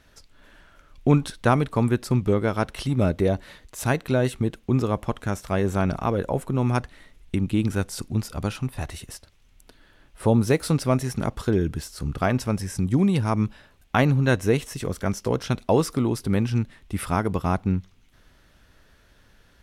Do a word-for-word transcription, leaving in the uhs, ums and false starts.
Und damit kommen wir zum Bürgerrat Klima, der zeitgleich mit unserer Podcast-Reihe seine Arbeit aufgenommen hat, im Gegensatz zu uns aber schon fertig ist. Vom sechsundzwanzigsten April bis zum dreiundzwanzigsten Juni haben hundertsechzig aus ganz Deutschland ausgeloste Menschen die Frage beraten: